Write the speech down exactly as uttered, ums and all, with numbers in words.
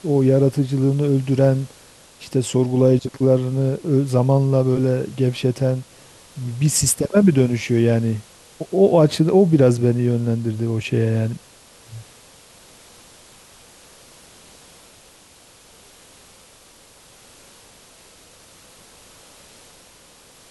o yaratıcılığını öldüren, işte sorgulayıcılıklarını ö- zamanla böyle gevşeten bir sisteme mi dönüşüyor yani? O, o açıda o biraz beni yönlendirdi o şeye yani.